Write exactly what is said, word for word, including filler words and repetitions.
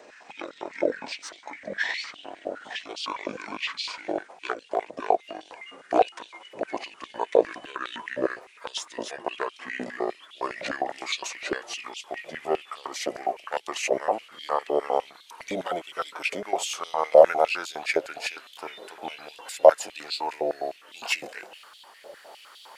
Din planificare câștigă o să amenajeze încet, încet tot mai mult spațiu din jurul incintei.